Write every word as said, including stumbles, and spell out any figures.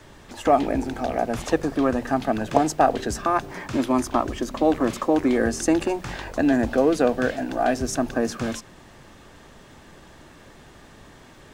Strong winds in Colorado. That's typically where they come from. There's one spot which is hot, and there's one spot which is cold. Where it's cold, the air is sinking, and then it goes over and rises someplace where it's